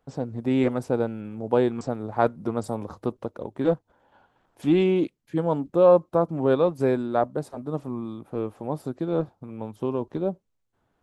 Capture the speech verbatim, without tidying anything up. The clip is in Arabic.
مثلا هدية، مثلا موبايل مثلا لحد، مثلا لخطيبتك او كده، في في منطقة بتاعت موبايلات زي العباس عندنا في ال- في في مصر كده، المنصورة وكده.